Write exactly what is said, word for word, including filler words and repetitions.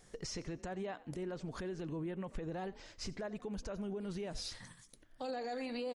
secretaria de las Mujeres del Gobierno Federal. Citlali, ¿cómo estás? Muy buenos días. Hola, Gaby, bien,